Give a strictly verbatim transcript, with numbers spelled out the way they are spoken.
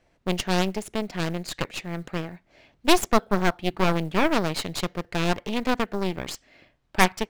when trying to spend time in Scripture and prayer. This book will help you grow in your relationship with God and other believers. Practically